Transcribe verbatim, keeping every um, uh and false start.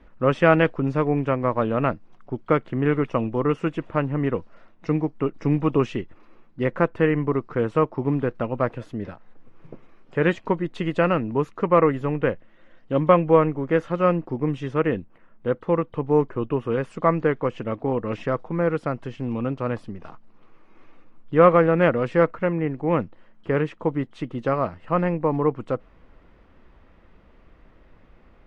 러시아 내 군사공장과 관련한 국가기밀 정보를 수집한 혐의로 중국 도, 중부 도시 예카테린부르크에서 구금됐다고 밝혔습니다. 게레시코비치 기자는 모스크바로 이송돼 연방보안국의 사전 구금시설인 레포르토보 교도소에 수감될 것이라고 러시아 코메르산트 신문은 전했습니다. 이와 관련해 러시아 크렘린궁은 게레시코비치 기자가 현행범으로 붙잡